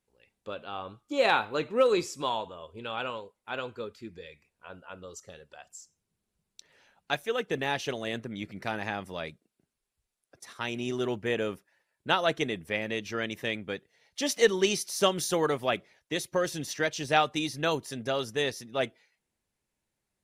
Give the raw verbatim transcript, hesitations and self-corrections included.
But um, yeah, like really small though. You know, I don't I don't go too big on, on those kind of bets. I feel like the national anthem, you can kind of have like a tiny little bit of, not like an advantage or anything, but just at least some sort of like, this person stretches out these notes and does this. Like,